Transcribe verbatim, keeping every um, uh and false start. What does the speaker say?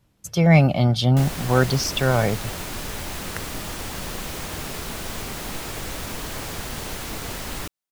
Steering engine were destroyed.